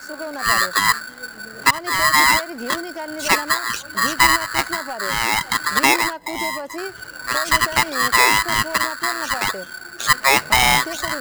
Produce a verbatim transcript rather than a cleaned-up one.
सुकाउन पर्यो अनि पछि फेरि घिउ निकाल्ने बेलामा घिउमा कुट्न पर्यो घिउमा कुटेपछि पहिले चाहिँ काठको पोलमा पोल्न पर्थ्यो त्यसरी